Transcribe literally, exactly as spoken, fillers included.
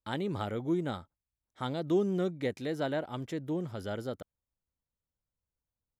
आनी म्हारगूय ना. हांगा दोन नग घेतले जाल्यार आमचे दोन हजार जाता.